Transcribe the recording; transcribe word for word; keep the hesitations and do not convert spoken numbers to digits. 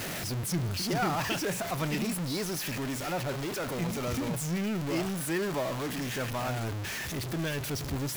So ein Zimmer. Ja, aber eine riesen Jesus-Figur, die ist anderthalb Meter groß oder so. In Silber. In Silber, wirklich der Wahnsinn. Ja, ich bin da etwas bewusst